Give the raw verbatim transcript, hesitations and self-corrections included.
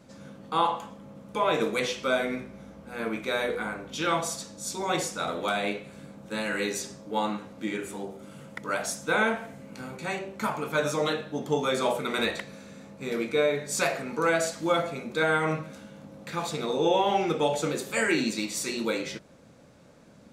Up by the wishbone, there we go, and just slice that away. There is one beautiful breast there. Okay, couple of feathers on it, we'll pull those off in a minute. Here we go, second breast, working down, cutting along the bottom. It's very easy to see where you should